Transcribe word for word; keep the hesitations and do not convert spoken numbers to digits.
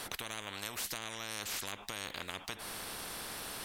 ktorá vám neustále šlape na päť